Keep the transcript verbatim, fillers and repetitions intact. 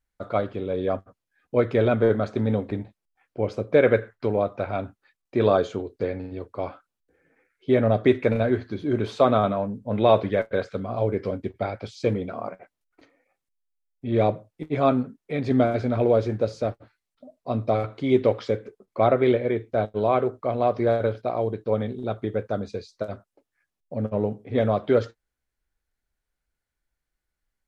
kaikille ja oikein lämpimästi minunkin puolesta tervetuloa tähän tilaisuuteen, joka hienona pitkänä yhdys, yhdyssanana on, on laatujärjestelmä auditointipäätösseminaari. Ja ihan ensimmäisenä haluaisin tässä antaa kiitokset Karville erittäin laadukkaan laatujärjestelmän auditoinnin läpivetämisestä. On ollut hienoa työskentelyä